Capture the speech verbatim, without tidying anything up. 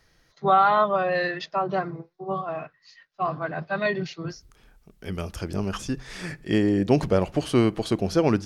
heu, je parle d'amour, heu, enfin voilà, pas mal de choses. Et ben, très bien, merci et donc bah, alors pour ce pour ce concert, on le